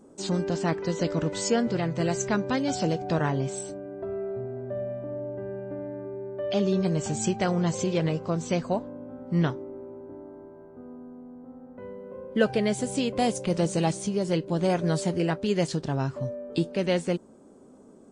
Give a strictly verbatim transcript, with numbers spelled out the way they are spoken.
presuntos actos de corrupción durante las campañas electorales. ¿El I N E necesita una silla en el Consejo? No. Lo que necesita es que desde las sillas del poder no se dilapide su trabajo, y que desde el